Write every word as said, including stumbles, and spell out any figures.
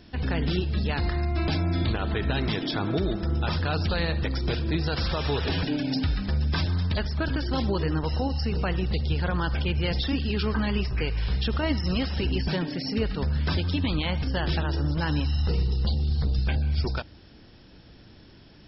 Калі як. На пытанне «Чаму» адказвае экспертыза «Свабоды». Эксперты «Свабоды», навукоўцы і палітыкі, грамадскія дзеячы і журналісты шукаюць зместы і сэнсы свету, які мяняецца разам з намі. Шука...